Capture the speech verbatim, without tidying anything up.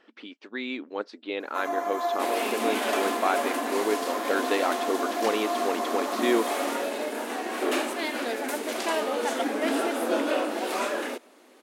E P three. Once again, I'm your host, Tom Kinley, joined by Ben Horowitz on Thursday, October twentieth, twenty twenty-two.